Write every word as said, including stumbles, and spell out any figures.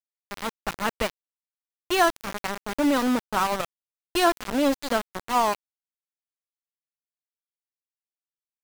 然后赶快背。第二场的感觉就没有那么高了。第二场面试的时候，